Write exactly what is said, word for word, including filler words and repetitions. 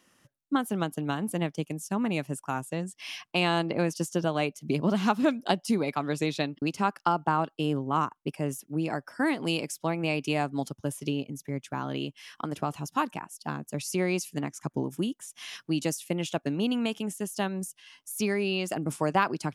months and months and months and have taken so many of his classes. And it was just a delight to be able to have a, a two-way conversation. We talk about a lot because we are currently exploring the idea of multiplicity and spirituality on the twelfth House podcast. Uh, it's our series for the next couple of weeks. We just finished up a meaning-making systems series. And before that, we talked